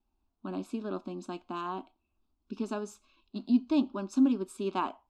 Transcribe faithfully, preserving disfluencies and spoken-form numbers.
when I see little things like that, because I was, you'd think when somebody would see that